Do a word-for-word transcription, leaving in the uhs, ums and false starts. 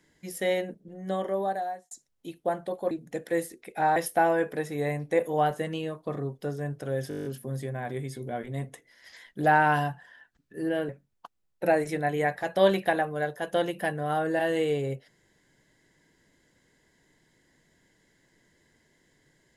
Dicen no robarás y cuánto corrup- de pres- ha estado de presidente o ha tenido corruptos dentro de sus funcionarios y su gabinete. La, la tradicionalidad católica, la moral católica no habla de